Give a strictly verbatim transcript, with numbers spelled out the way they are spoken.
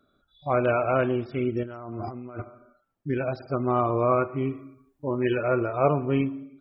وعلى آل سيدنا محمد ملء السماوات وملء الأرض